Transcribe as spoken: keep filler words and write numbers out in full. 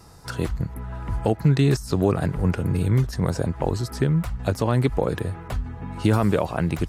treten. OpenD ist sowohl ein Unternehmen bzw. ein Bausystem als auch ein Gebäude. Hier haben wir auch einige